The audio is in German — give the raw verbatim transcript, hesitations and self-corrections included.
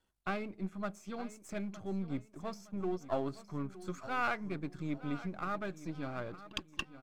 Ein Informationszentrum gibt kostenlos Auskunft zu Fragen der betrieblichen Arbeitssicherheit.